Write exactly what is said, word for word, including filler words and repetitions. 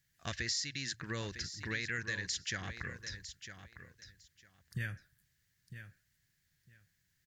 of a city's growth a city's greater growth than its job growth. Than its job growth. Yeah, yeah.